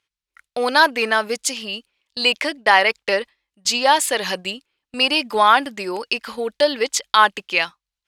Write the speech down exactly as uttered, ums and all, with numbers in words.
ਉਹਨਾਂ ਦਿਨਾਂ ਵਿਚ ਹੀ ਲੇਖਕ ਡਾਇਰੈਕਟਰ ਜ਼ਿਆ ਸਰਹੱਦੀ ਮੇਰੇ ਗੁਆਂਢ ਦਿਓ ਇਕ ਹੋਟਲ ਵਿਚ ਆ ਟਿਕਿਆ.